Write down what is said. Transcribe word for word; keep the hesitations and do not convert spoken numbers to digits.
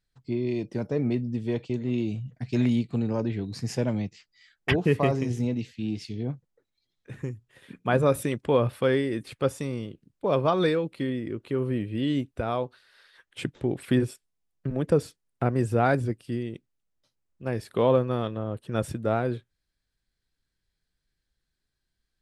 porque tenho até medo de ver aquele, aquele ícone lá do jogo, sinceramente. Ou fasezinha difícil, viu? Mas assim, pô, foi tipo assim, pô, valeu o que, o que eu vivi e tal. Tipo, fiz muitas amizades aqui na escola, na, na- aqui na cidade.